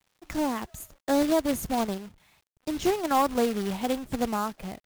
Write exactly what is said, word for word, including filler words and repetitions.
collapsed earlier this morning, injuring an old lady heading for the market.